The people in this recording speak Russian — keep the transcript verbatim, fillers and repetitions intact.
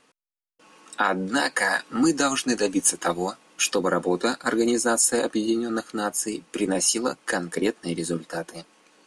Однако мы должны добиться того, чтобы работа Организации Объединенных Наций приносила конкретные результаты.